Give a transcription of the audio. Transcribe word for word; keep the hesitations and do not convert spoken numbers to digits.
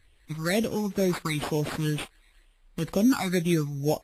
We've read all of those resources. We've got an overview of what